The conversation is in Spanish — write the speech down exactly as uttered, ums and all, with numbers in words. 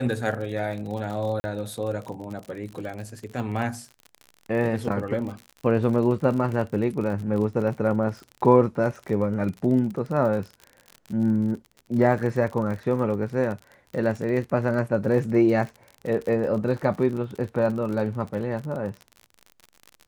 desarrollar en una hora, dos horas como una película, necesitan más. Ese es su problema. Por eso me gustan más las películas, me gustan las tramas cortas que van al punto, ¿sabes? Mm, ya que sea con acción o lo que sea. En las series pasan hasta tres días eh, eh, o tres capítulos esperando la misma pelea, ¿sabes?